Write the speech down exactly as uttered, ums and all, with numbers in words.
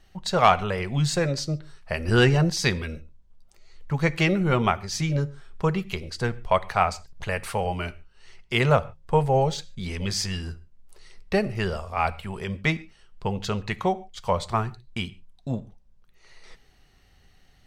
tilrettelagde udsendelsen. Han hedder Jan Simmen. Du kan genhøre magasinet på de gængste podcast-platforme eller på vores hjemmeside. Den hedder radio m b punktum d k skråstreg e u.